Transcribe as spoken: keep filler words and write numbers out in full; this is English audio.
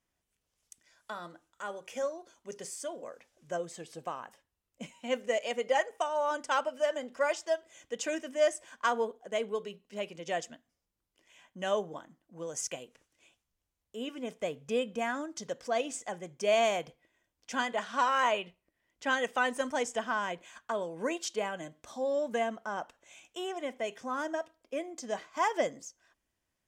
Um, I will kill with the sword those who survive. If the if it doesn't fall on top of them and crush them, the truth of this, I will they will be taken to judgment. No one will escape. Even if they dig down to the place of the dead, trying to hide, trying to find some place to hide, I will reach down and pull them up. Even if they climb up into the heavens,